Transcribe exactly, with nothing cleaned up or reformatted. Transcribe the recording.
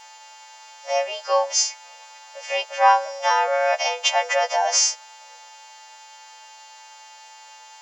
There he goes. Vikram, Nara and Chandra Das.